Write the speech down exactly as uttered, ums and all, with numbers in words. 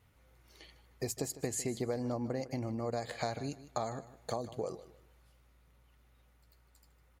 Esta especie lleva el nombre en honor a Harry R. Caldwell.